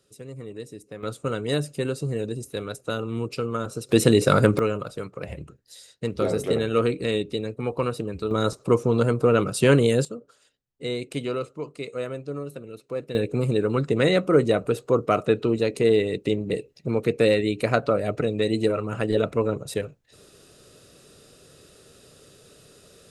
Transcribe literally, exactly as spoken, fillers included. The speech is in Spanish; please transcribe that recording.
Son ingenieros de sistemas, con la mía es que los ingenieros de sistemas están mucho más especializados en programación, por ejemplo. Claro, Entonces claro. tienen, logi- eh, tienen como conocimientos más profundos en programación y eso, eh, que yo los, pu- que obviamente uno los- también los puede tener como ingeniero multimedia, pero ya pues por parte tuya que te, inve- como que te dedicas a todavía aprender y llevar más allá la programación.